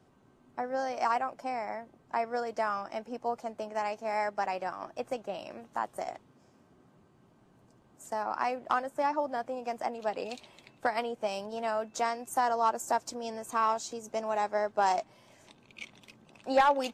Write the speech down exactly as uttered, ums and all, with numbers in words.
I really, I don't care. I really don't. And people can think that I care, but I don't. It's a game. That's it. So I honestly, I hold nothing against anybody for anything. You know, Jen said a lot of stuff to me in this house. She's been whatever, but yeah, we